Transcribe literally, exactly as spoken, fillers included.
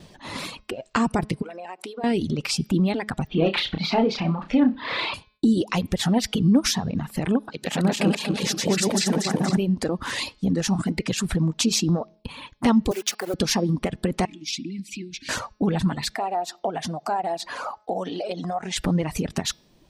A, partícula negativa y lexitimia, la capacidad de expresar esa emoción. Y hay personas que no saben hacerlo, hay personas que, que sus cosas se guardan dentro y entonces son gente que sufre muchísimo, dan por hecho que el otro sabe interpretar los silencios o las malas caras o las no caras o el no responder a ciertas